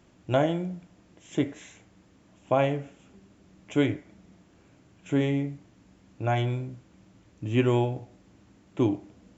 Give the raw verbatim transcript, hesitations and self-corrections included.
nine six five three three nine zero two